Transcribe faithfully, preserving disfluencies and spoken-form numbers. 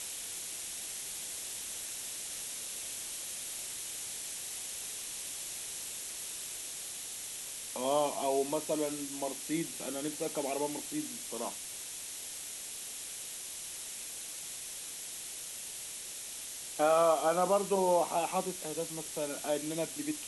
اه، او مثلا مرسيدس، انا نفسي اركب عربيه مرسيدس بصراحه. آه انا برضو ح- حاطط اهداف مثلا ان انا ابني بيت